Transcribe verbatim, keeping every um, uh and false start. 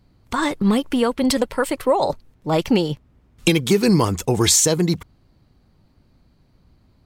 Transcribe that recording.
but might be open to the perfect role, like me. In a given month, over seventy